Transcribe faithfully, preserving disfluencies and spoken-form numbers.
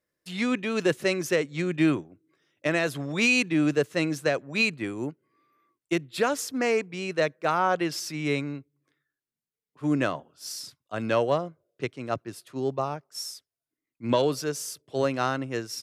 you do the things that you do, and as we do the things that we do, it just may be that God is seeing, who knows, a Noah picking up his toolbox, Moses pulling on his